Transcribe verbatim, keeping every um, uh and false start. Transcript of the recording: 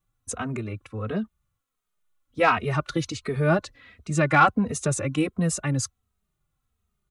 angelegt wurde. Ja, ihr habt richtig gehört, dieser Garten ist das Ergebnis eines